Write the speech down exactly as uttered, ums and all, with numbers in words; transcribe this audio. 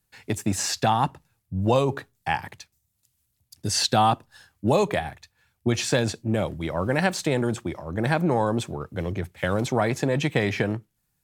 It's the Stop Woke Act. The Stop Woke Act, which says, no, we are going to have standards, we are going to have norms, we're going to give parents rights in education,